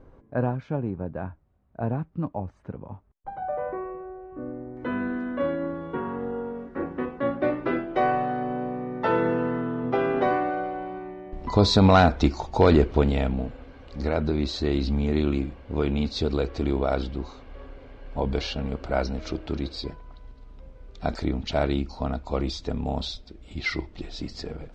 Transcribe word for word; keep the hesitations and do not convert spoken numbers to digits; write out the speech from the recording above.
Raša livada, ratno ostrvo. Ko se mlati, ko kolje po njemu, gradovi se izmirili, vojnici odleteli u vazduh, obešani o prazne čuturice, a krijumčari ikona koriste most i šuplje siceve.